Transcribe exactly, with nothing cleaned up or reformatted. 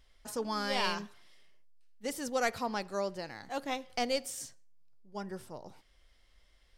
glass of wine. Yeah. This is what I call my girl dinner. Okay. And it's wonderful.